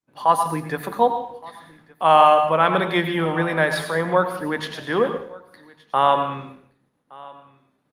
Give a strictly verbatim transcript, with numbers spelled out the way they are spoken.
possibly difficult, uh, but I'm going to give you a really nice framework through which to do it. Um,